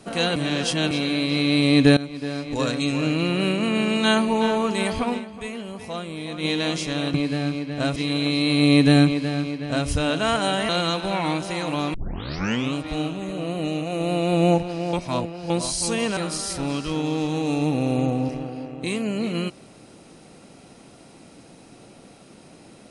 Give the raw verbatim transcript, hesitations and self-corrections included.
شديد وإنه لحب الخير لشديد أفيد أفلا يبعثر القبور حصل الصدور إن